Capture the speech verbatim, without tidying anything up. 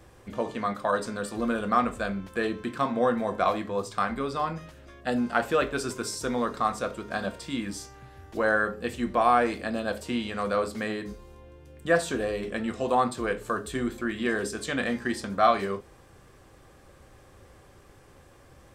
Pokemon cards, and there's a limited amount of them, they become more and more valuable as time goes on. And I feel like this is the similar concept with N F Ts, where if you buy an N F T, you know, that was made yesterday and you hold on to it for two, three years, it's going to increase in value.